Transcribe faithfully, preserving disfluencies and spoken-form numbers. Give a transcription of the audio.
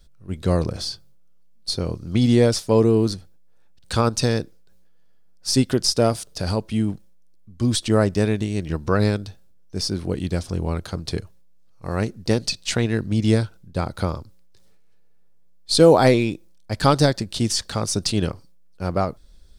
regardless. So media, photos, content, secret stuff to help you boost your identity and your brand. This is what you definitely want to come to. All right, dent trainer media dot com. So I I contacted Keith Constantino about